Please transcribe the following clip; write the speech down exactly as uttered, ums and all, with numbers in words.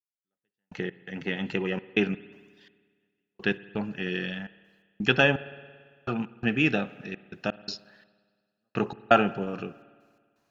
la fecha en que, en que, en que voy a morir. Eh, yo también en mi vida, eh, tal vez preocuparme por